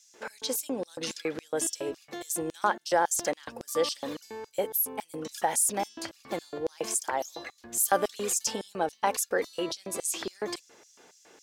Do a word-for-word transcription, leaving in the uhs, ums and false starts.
Purchasing luxury real estate is not just an acquisition, it's an investment in a lifestyle. Sotheby's team of expert agents is here to